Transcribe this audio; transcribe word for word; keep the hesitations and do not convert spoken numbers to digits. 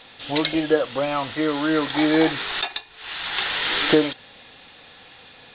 We'll get it up brown here real good.